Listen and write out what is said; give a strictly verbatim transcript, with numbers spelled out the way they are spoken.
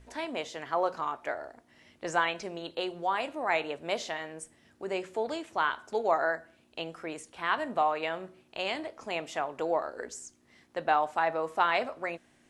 multi-mission helicopter, designed to meet a wide variety of missions with a fully flat floor, increased cabin volume, and clamshell doors. The Bell five oh five ranges